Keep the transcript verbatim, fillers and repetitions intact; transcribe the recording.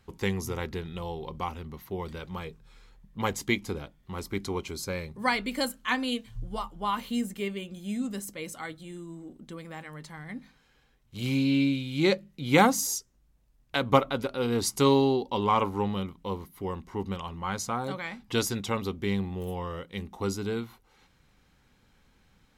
things that I didn't know about him before that might might speak to that, might speak to what you're saying. Right, because, I mean, wh- while he's giving you the space, are you doing that in return? Yeah, yes, but uh, there's still a lot of room of, of, for improvement on my side. Okay. Just in terms of being more inquisitive.